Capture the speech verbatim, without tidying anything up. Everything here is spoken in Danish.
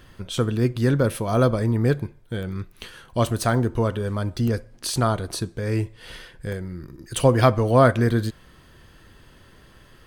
så vil det ikke hjælpe at få Alaba ind i midten. Øhm, også med tanke på, at øh, Mandia snart er tilbage. Øhm, jeg tror, vi har berørt lidt af de